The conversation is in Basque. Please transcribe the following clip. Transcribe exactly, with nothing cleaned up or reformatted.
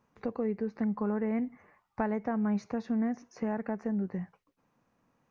Gustuko dituzten koloreen paleta maiztasunez zeharkatzen dute.